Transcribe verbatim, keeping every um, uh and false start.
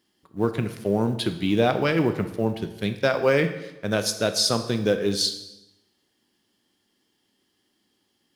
We're conformed to be that way, we're conformed to think that way, and that's that's something that is